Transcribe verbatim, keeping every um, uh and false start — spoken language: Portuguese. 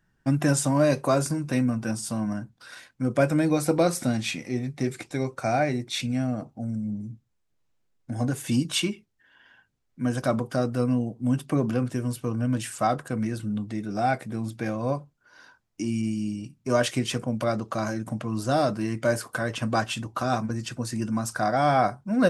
Manutenção é, quase não tem manutenção, né? Meu pai também gosta bastante. Ele teve que trocar, ele tinha um, um Honda Fit, mas acabou que tava dando muito problema, teve uns problemas de fábrica mesmo no dele lá, que deu uns B O. E eu acho que ele tinha comprado o carro, ele comprou usado, e aí parece que o cara tinha batido o carro, mas ele tinha conseguido mascarar. Não